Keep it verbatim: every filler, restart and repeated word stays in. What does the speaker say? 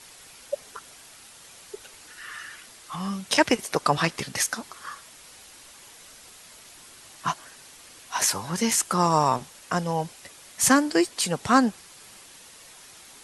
ああ、キャベツとかも入ってるんですか？あ、あ、そうですか。あの、サンドイッチのパン